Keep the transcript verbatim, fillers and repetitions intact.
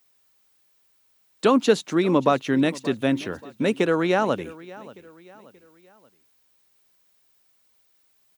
Don't just dream about your next adventure, make it a reality.